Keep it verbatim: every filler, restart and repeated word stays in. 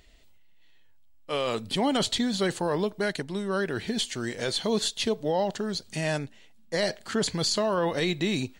Uh, join us Tuesday for a look back at Blue Raider history as host Chip Walters and at Chris Massaro A D